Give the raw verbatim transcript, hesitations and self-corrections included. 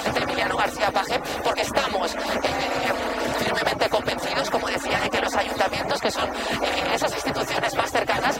desde Emiliano García Paje, porque estamos eh, firmemente convencidos, como decía, de que los ayuntamientos, que son eh, esas instituciones más cercanas,